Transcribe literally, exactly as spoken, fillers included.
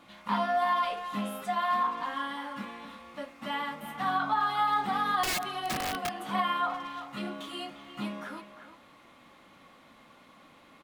I like your style, but that's not why I love you. And how you keep your cool.